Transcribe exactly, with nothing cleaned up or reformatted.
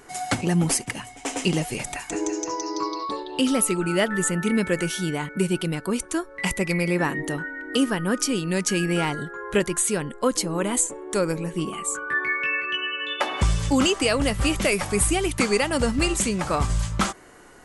La música y la fiesta. Es la seguridad de sentirme protegida desde que me acuesto hasta que me levanto. Eva Noche y Noche Ideal. Protección ocho horas todos los días. Unite a una fiesta especial este verano dos mil cinco.